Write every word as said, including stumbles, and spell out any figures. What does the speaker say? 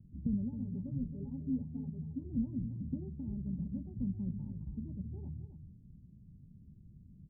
Toneladas de pollo escolar y hasta la cocción de un. Puedes pagar con tarjeta con PayPal, así que te esperas.